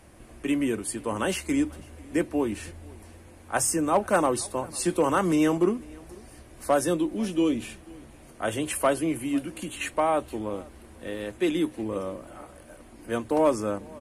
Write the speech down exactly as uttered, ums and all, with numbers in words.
primeiro, se tornar inscrito, depois, assinar o canal e se tornar membro. Fazendo os dois, a gente faz o envio do kit espátula, é, película, ventosa,